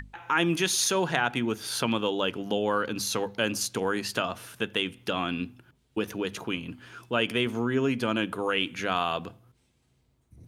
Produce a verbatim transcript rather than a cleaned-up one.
I'm just so happy with some of the like lore and so- and story stuff that they've done with Witch Queen. Like they've really done a great job